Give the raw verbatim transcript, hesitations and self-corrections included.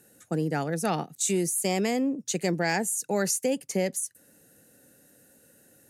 twenty dollars off. Choose salmon, chicken breasts, or steak tips